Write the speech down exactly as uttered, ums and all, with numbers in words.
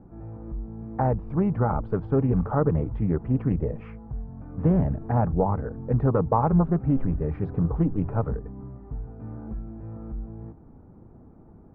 Add three drops of sodium carbonate to your Petri dish. Then add water until the bottom of the Petri dish is completely covered.